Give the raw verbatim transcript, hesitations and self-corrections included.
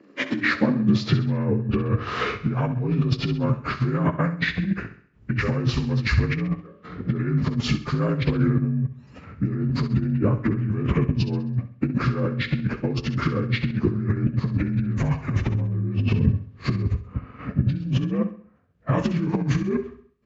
spannendes Thema und äh, wir haben heute das Thema Quereinstieg. Ich weiß, von was ich spreche. Wir reden von Quereinsteigerinnen, wir reden von denen, die aktuell die Welt retten sollen, im Quereinstieg, aus dem Quereinstieg, und wir reden von denen, die den Fachkräftemangel lösen sollen. Philipp, in diesem Sinne, herzlich willkommen, Philipp.